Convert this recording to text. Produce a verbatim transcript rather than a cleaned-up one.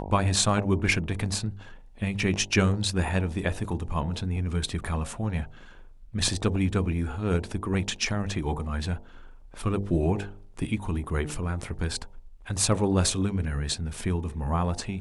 By his side were Bishop Dickinson, H H Jones, the head of the ethical department in the University of California, Missus W W Hurd, the great charity organizer, Philip Ward, the equally great philanthropist, and several lesser luminaries in the field of morality,